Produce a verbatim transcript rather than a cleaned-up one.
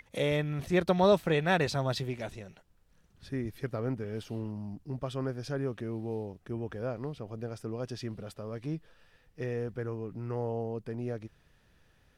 en cierto modo, frenar esa masificación. Sí, ciertamente, es un, un paso necesario que hubo que, hubo que dar, ¿no? San Juan de Gaztelugatxe siempre ha estado aquí, eh, pero no tenía...